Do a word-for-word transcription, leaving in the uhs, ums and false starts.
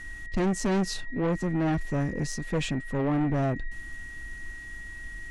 Ten cents worth of naphtha is sufficient for one bed.